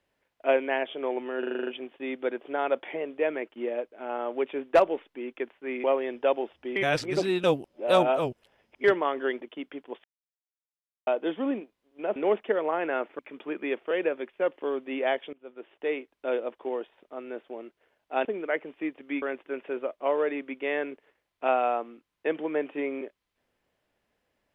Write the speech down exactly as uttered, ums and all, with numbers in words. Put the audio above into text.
a national emergency, but it's not a pandemic yet, uh, which is doublespeak. It's the Orwellian doublespeak. Yes, you know, you know, uh, oh, oh. fear-mongering to keep people uh, there's really nothing North Carolina for completely afraid of except for the actions of the state, uh, of course, on this one. Uh, thing that I can see to be, for instance, has already began um, implementing